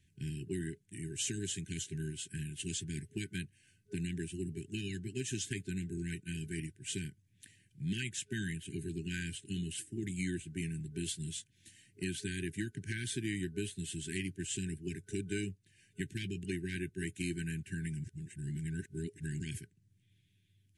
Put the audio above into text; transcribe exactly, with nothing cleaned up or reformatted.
uh, where you're servicing customers and it's less about equipment, the number is a little bit lower. But let's just take the number right now of eighty percent. My experience over the last almost forty years of being in the business is that if your capacity of your business is eighty percent of what it could do, you're probably right at break even and turning from a profit.